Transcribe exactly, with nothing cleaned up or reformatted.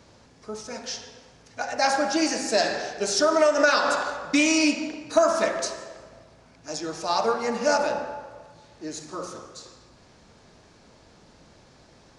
Perfection. That's what Jesus said. The Sermon on the Mount. Be perfect as your Father in heaven is perfect.